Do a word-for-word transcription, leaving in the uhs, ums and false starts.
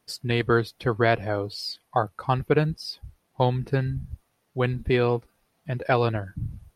Close neighbours to Red House are Confidence, Hometon, Winfield and Eleanor.